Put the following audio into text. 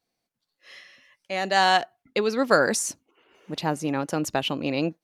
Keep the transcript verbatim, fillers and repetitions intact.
And uh, it was reverse, which has, you know, its own special meaning.